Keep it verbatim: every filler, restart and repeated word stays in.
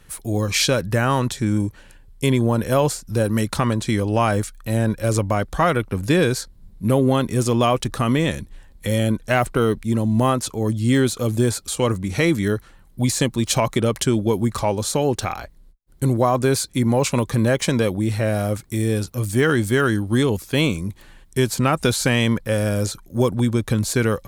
or shut down to anyone else that may come into your life. And as a byproduct of this, no one is allowed to come in. And after, you know, months or years of this sort of behavior, we simply chalk it up to what we call a soul tie. And while this emotional connection that we have is a very, very real thing, it's not the same as what we would consider